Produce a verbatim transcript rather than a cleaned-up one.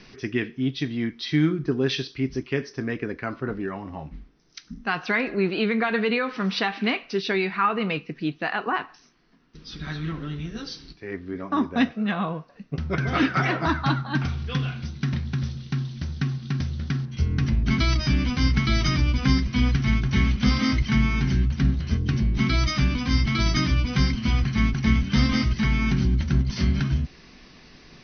to give each of you two delicious pizza kits to make in the comfort of your own home. That's right. We've even got a video from Chef Nick to show you how they make the pizza at Leps. So guys, we don't really need this? Dave, we don't need oh, that. No. Feel that.